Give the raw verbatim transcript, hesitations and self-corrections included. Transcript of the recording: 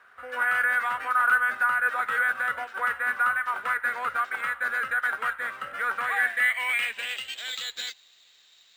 Mujeres, vamos a reventar esto aquí, vente con fuerte, dale más fuerte, goza mi gente del C M Suerte. Yo soy el D O S, el que te...